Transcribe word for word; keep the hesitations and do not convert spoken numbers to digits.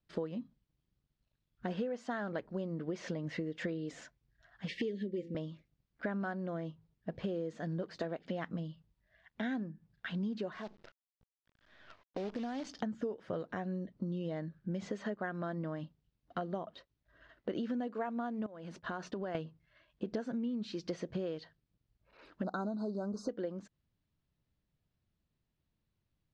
for you. I hear a sound like wind whistling through the trees. I feel her with me. Grandma Noi appears and looks directly at me. Anne, I need your help. Organised and thoughtful Anne Nguyen misses her Grandma Noi a lot. But even though Grandma Noi has passed away, it doesn't mean she's disappeared. When Anne and her younger siblings